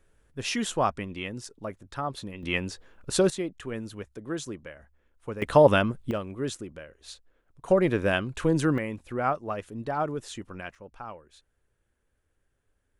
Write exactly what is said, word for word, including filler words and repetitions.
The Shuswap Indians, like the Thompson Indians, associate twins with the grizzly bear, for they call them young grizzly bears. According to them, twins remain throughout life endowed with supernatural powers.